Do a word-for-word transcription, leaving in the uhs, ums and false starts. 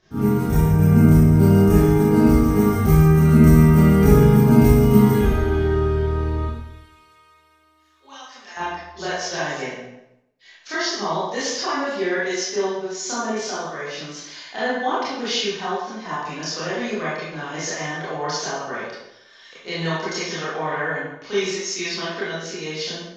Welcome back. Let's dive in. First of all, this time of year is filled with so many celebrations, and I want to wish you health and happiness, whatever you recognize and or celebrate. In no particular order, and please excuse my pronunciation.